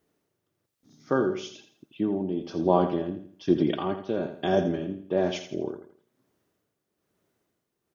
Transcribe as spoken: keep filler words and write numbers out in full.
First, you will need to log in to the Okta admin dashboard.